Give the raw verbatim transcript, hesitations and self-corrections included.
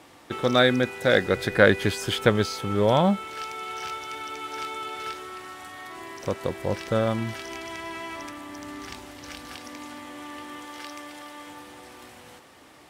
Wykonajmy tego, czekajcie, coś tam jeszcze było? To to potem.